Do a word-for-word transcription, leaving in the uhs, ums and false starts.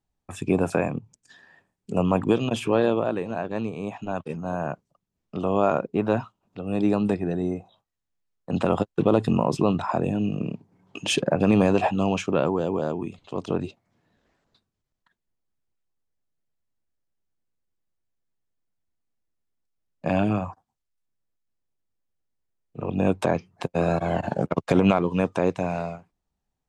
في كده فاهم. لما كبرنا شوية بقى لقينا أغاني إيه، إحنا بقينا اللي هو إيه ده، الأغنية دي جامدة كده ليه؟ أنت لو خدت بالك إن أصلا ده حاليا ش- أغاني ميادة الحناوي مشهورة أوي أوي أوي الفترة دي. آه، الأغنية بتاعت آه، لو اتكلمنا على الأغنية بتاعتها